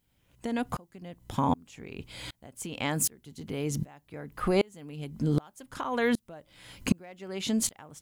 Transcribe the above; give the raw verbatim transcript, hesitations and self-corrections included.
than a coconut palm tree? That's the answer to today's backyard quiz, and we had lots of callers, but congratulations to Alice